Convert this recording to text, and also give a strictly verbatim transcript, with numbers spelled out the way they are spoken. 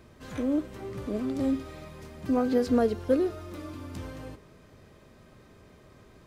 Oh, ja, dann mache ich jetzt mal die Brille.